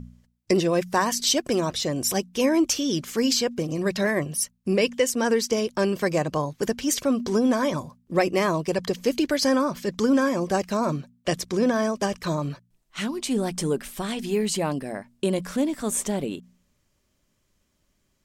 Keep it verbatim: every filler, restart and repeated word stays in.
Enjoy fast shipping options like guaranteed free shipping and returns. Make this Mother's Day unforgettable with a piece from Blue Nile. Right now, get up to fifty percent off at Blue Nile dot com. That's Blue Nile dot com. How would you like to look five years younger? In a clinical study,